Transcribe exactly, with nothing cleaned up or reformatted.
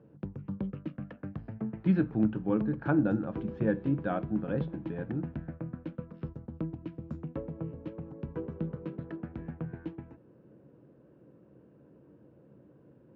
Diese Punktewolke kann dann auf die C A D-Daten berechnet werden